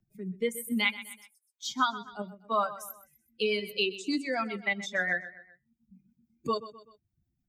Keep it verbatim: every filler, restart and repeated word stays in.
for this next chunk of books is a choose your own adventure book